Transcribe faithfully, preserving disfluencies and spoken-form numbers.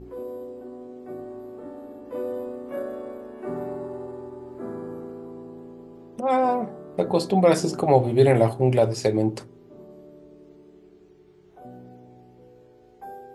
Ah, te acostumbras, es como vivir en la jungla de cemento.